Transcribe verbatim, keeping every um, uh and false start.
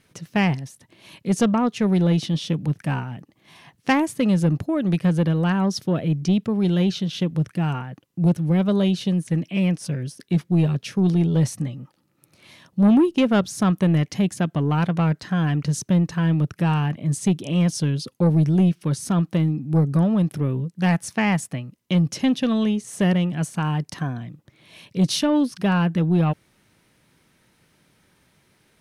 to fast. It's about your relationship with God. Fasting is important because it allows for a deeper relationship with God, with revelations and answers if we are truly listening. When we give up something that takes up a lot of our time to spend time with God and seek answers or relief for something we're going through, that's fasting, intentionally setting aside time. It shows God that we are